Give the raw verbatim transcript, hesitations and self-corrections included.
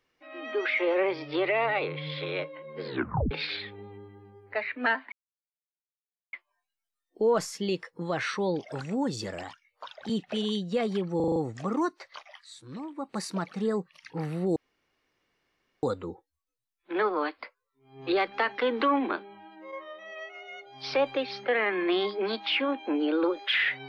Душераздирающее кошмар. Ослик вошел в озеро и, перейдя его вброд, снова посмотрел в воду. Ну вот, я так и думал. С этой стороны ничуть не лучше.